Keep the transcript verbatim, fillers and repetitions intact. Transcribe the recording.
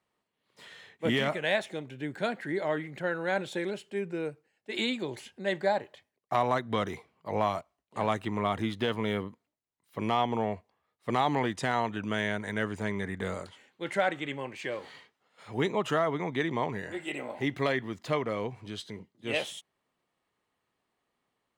But yeah. you can ask them to do country, or you can turn around and say, let's do the, the Eagles, and they've got it. I like Buddy a lot. I like him a lot. He's definitely a phenomenal, phenomenally talented man in everything that he does. We'll try to get him on the show. We ain't going to try. We're going to get him on here. We'll get him on. He played with Toto. Just in, just, yes.